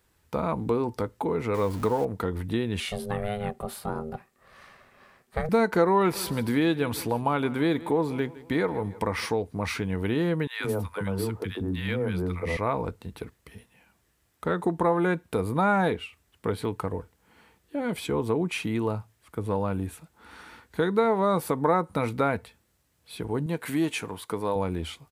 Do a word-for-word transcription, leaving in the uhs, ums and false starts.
Там был такой же разгром, как в день исчезновения Кассандры. Когда король с медведем сломали дверь, Козлик первым прошел к машине времени и остановился перед ним и дрожал от нетерпения. — Как управлять-то знаешь? — спросил король. — Я все заучила, — сказала Алиса. — Когда вас обратно ждать? — Сегодня к вечеру, — сказала Алиса.